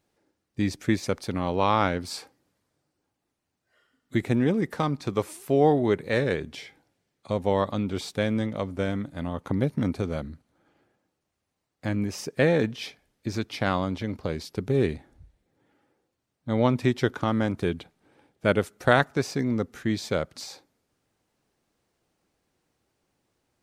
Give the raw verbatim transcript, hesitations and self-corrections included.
these precepts in our lives, we can really come to the forward edge of our understanding of them and our commitment to them. And this edge is a challenging place to be. And one teacher commented that if practicing the precepts